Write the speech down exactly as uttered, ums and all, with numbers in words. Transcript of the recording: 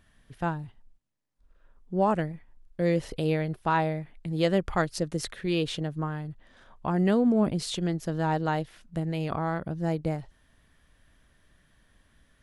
Five. Water, earth, air, and fire, and the other parts of this creation of mine, are no more instruments of thy life than they are of thy death.